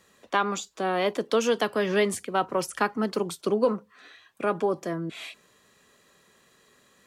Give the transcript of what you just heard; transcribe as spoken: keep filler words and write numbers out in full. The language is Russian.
Потому что это тоже такой женский вопрос, как мы друг с другом работаем.